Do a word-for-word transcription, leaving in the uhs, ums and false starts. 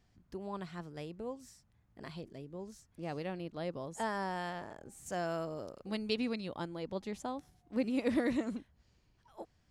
don't want to have labels. And I hate labels. Yeah, we don't need labels. Uh, so when maybe when you unlabeled yourself, when you